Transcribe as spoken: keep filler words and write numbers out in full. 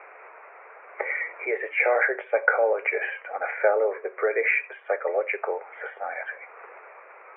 He is a chartered psychologist and a Fellow of the British Psychological Society.